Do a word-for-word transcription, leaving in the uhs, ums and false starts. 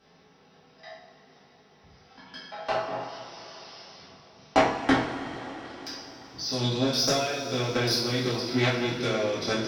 So on the left side, uh, there is a weight of three hundred twenty